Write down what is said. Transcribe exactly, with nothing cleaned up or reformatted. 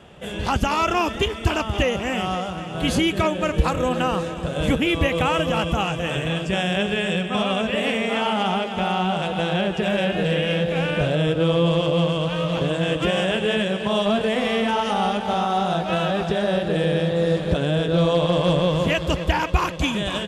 हजारों दिल तड़पते हैं, किसी का उम्र भर रोना यूं ही बेकार जाता है। नजर मोरे आका नजर करो, नजर मोरे आका नजर करो। ये तो तैबा की